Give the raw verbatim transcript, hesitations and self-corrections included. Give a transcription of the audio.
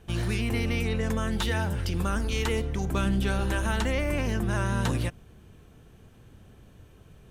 Igwililile manja, timangile tubanja na halema.